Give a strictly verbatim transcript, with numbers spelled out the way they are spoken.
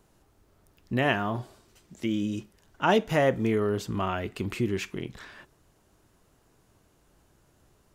Now, the iPad mirrors my computer screen.